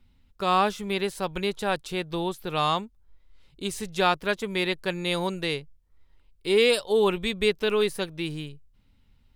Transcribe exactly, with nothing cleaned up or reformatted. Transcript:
काश मेरे सभनें शा अच्छे दोस्त राम इस जातरा च मेरे कन्नै होंदे। एह् होर बी बेहतर होई सकदी ही।